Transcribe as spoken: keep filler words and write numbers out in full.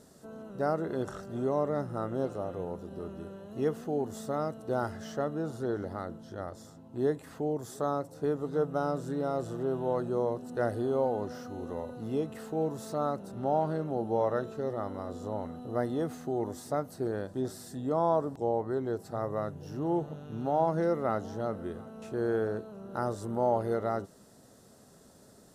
در اختیار همه قرار داده. یه فرصت ده شب ذوالحجه است. یک فرصت طبق بعضی از روایات دهه عاشورا، یک فرصت ماه مبارک رمضان و یک فرصت بسیار قابل توجه ماه رجبه که از ماه رجب